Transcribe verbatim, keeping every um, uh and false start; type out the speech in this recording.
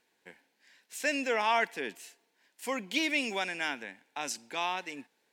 tender-hearted, forgiving one another, as God in